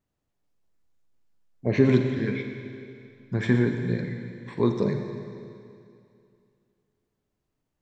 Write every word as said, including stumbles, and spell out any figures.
My favorite player. My favorite player of all time.